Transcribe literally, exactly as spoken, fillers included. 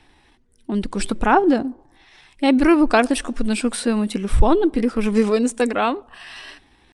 Он такой, что правда? Я беру его карточку, подношу к своему телефону, перехожу в его Инстаграм,